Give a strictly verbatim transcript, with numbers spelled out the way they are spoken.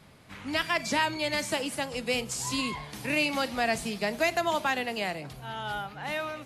Naka-jam niya na sa isang event si Raymond Marasigan. Kwenta mo ko paano nangyari. Um, I